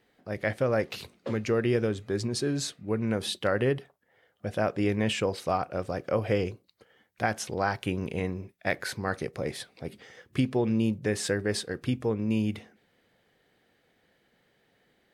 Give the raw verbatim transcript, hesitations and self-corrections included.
Like, I feel like majority of those businesses wouldn't have started without the initial thought of like, oh, hey, that's lacking in X marketplace. Like, people need this service, or people need